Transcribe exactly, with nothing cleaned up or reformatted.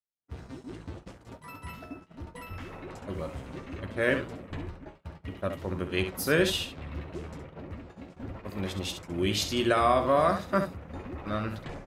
Oh Gott. Okay. Die Plattform bewegt sich. Hoffentlich nicht durch die Lava. Dann